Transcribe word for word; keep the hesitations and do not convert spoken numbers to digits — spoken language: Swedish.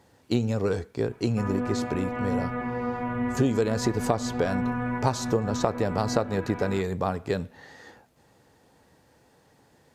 Ingen röker, ingen dricker sprit mera. Flygvärdinnan sitter fastspänd. Pastorn satt, han satt ner och tittade ner i marken.